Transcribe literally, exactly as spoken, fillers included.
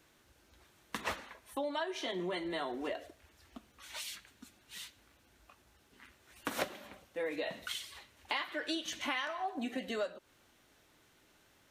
Full motion windmill whip. Very good. After each paddle, you could do a